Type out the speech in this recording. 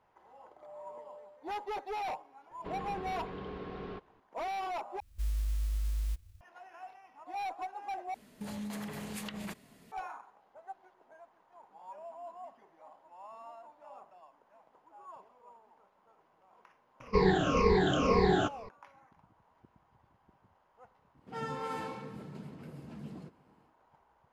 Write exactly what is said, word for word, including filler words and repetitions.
뛰어 뛰어 뛰어! 잠깐만요! 어! 뛰어! 뛰어! 산동까지 와! 배가 필수 배가 필수! 와 이거 기업이야. 와 잘한다.